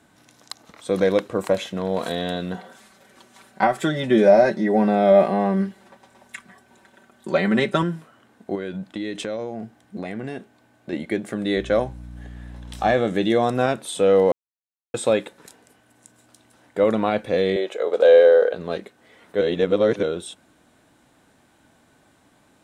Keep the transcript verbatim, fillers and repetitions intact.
so they look professional. And after you do that, you want to um, laminate them with D H L laminate that you get from D H L. I have a video on that, so just like go to my page over there and like go to those.